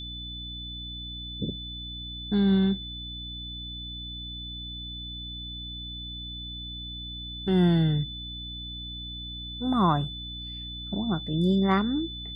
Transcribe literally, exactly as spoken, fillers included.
Ừm, ừm, đúng rồi, không có ngọt tự nhiên lắm.